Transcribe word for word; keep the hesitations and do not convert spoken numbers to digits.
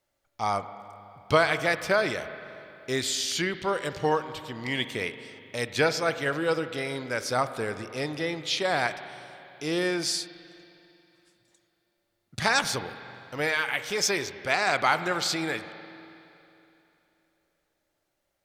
Uh, but I got to tell you, it's super important to communicate. And just like every other game that's out there, the in-game chat is passable. I mean, I, I can't say it's bad, but I've never seen a